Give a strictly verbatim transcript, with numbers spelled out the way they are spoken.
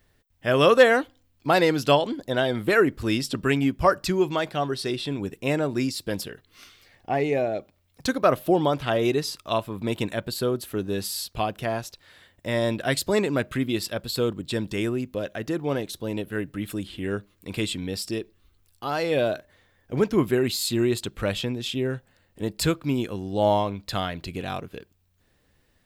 Hello there, my name is Dalton, and I am very pleased to bring you part two of my conversation with Anna Lee Spencer. I uh, took about a four-month hiatus off of making episodes for this podcast, and I explained it in my previous episode with Jim Daly, but I did want to explain it very briefly here in case you missed it. I, uh, I went through a very serious depression this year, and it took me a long time to get out of it.